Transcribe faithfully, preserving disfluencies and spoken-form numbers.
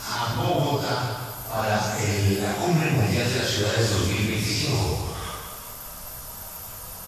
a Bogotá para la Cumbre Mundial de las Ciudades dos mil veinticinco.